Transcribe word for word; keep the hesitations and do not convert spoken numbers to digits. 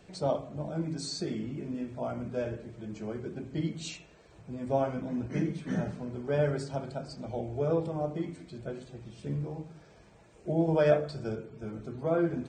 picks up not only the sea and the environment there that people enjoy, but the beach and the environment on the beach. We have one of the rarest habitats in the whole world on our beach, which is vegetated shingle, all the way up to the, the, the road and